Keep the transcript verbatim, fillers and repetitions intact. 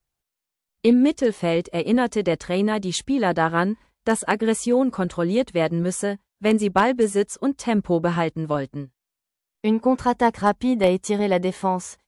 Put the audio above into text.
Im Mittelfeld erinnerte der Trainer die Spieler daran, dass Aggression kontrolliert werden müsse, wenn sie Ballbesitz und Tempo behalten wollten. Une contre-attaque rapide a étiré la défense,